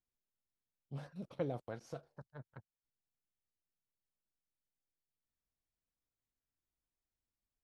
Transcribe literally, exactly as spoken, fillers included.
Con la fuerza.